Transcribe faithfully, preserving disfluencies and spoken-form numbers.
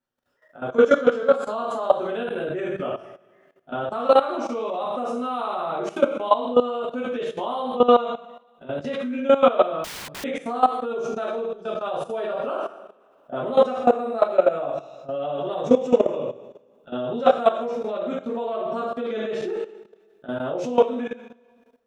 Көчө-көчөгө саат сааты менен берип турат. Тагдыры ушу аптасына үч төрт баллы, төрт беш баллы, же күнүнө эки саатты ушундай кылып жакка суу айдап турат. Мына жактардан дагы мына жокчолордо бул жакка кошулган бүт турбаларды тартып келген дешти. Ошолордун